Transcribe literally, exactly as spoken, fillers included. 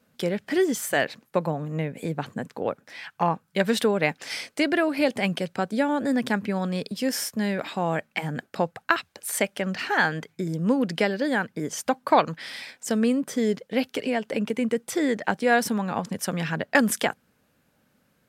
repriser på gång nu i Vattnet går. Ja, jag förstår det. Det beror helt enkelt på att jag, Nina Campioni, just nu har en pop-up second hand i Modgallerian i Stockholm. Så min tid räcker helt enkelt inte tid att göra så många avsnitt som jag hade önskat.